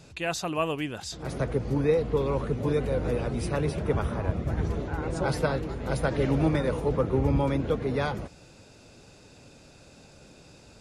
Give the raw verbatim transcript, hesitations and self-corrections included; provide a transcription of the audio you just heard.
que ha salvado vidas. Hasta que pude, todo lo que pude avisarles y que bajaran. Hasta, hasta que el humo me dejó, porque hubo un momento que ya...